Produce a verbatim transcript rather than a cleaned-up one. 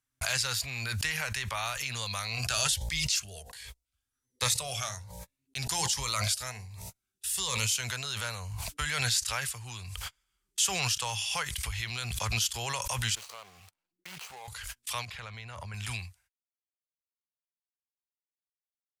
Altså sådan, det her, det er bare en ud af mange. Der er også beachwalk. Der står her. En gåtur langs stranden. Fødderne synker ned i vandet. Bølgerne strejfer huden. Solen står højt på himlen, og den stråler oplyser stranden. Beachwalk fremkalder minder om en lun